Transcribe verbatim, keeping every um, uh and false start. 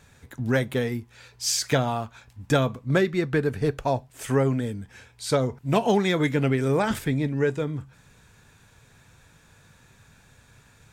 reggae, ska, dub, maybe a bit of hip-hop thrown in. So not only are we going to be laughing in rhythm,